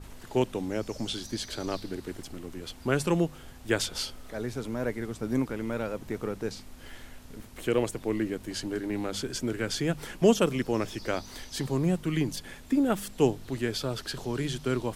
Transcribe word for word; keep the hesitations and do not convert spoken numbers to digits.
τομέα, το έχουμε συζητήσει ξανά από την περιπέτεια της Μελωδίας. Μαέστρο μου, γεια σας. Καλή σας μέρα, κύριε Κωνσταντίνου. Καλημέρα, αγαπητοί ακροατές. Χαιρόμαστε πολύ για τη σημερινή μας συνεργασία. Μότσαρτ, λοιπόν, αρχικά. Συμφωνία του Λίντς. Τι είναι αυτό που για εσάς ξεχωρίζει το έργο